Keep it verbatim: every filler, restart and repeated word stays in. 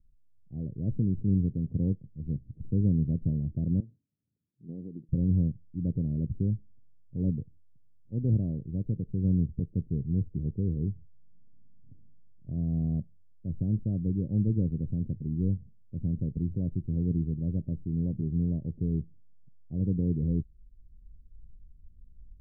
Ale ja si myslím, že ten krok, že sezónu začal na farme, môže byť pre neho iba to najlepšie, lebo odohral začiatok sezóny v podstate mužský hokej, hej. A tá šanca, vedel, on vedel, že tá šanca príde, tá šanca aj prišla, síce hovorí, že dva zápasy nula plus nula, OK, ale to dojde, hej.